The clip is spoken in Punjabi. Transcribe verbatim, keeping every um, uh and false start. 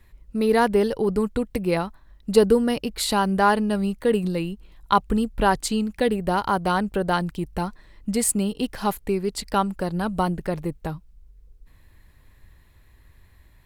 ਮੇਰਾ ਦਿਲ ਉਦੋਂ ਟੁੱਟ ਗਿਆ ਜਦੋਂ ਮੈਂ ਇੱਕ ਸ਼ਾਨਦਾਰ ਨਵੀਂ ਘੜੀ ਲਈ ਆਪਣੀ ਪ੍ਰਾਚੀਨ ਘੜੀ ਦਾ ਆਦਾਨ ਪ੍ਰਦਾਨ ਕੀਤਾ ਜਿਸ ਨੇ ਇੱਕ ਹਫ਼ਤੇ ਵਿੱਚ ਕੰਮ ਕਰਨਾ ਬੰਦ ਕਰ ਦਿੱਤਾ।